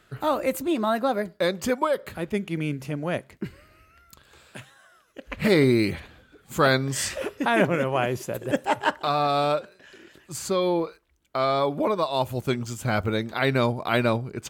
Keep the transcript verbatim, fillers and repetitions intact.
Oh, it's me, Molly Glover. And Tim Wick. I think you mean Tim Wick. Hey, friends. I don't know why I said that. Uh, so uh, one of the awful things that's happening, I know, I know, it's